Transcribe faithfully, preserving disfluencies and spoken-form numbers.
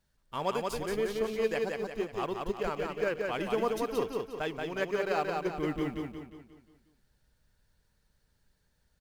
আমাদের ছেলেমেয়ের সঙ্গে দেখা করতে ভারত থেকে আমেরিকায় বাড়ি জমাচ্ছি তো, তাই মন একেবারে আনন্দে টইটুম্বুর।